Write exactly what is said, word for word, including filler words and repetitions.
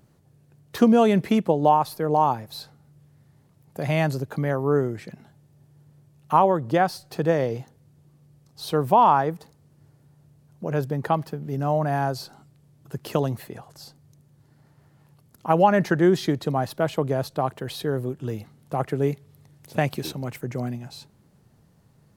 Two million people lost their lives at the hands of the Khmer Rouge. And our guest today survived what has been come to be known as the killing fields. I want to introduce you to my special guest, Doctor Siravut Lee. Doctor Lee, thank you so much for joining us.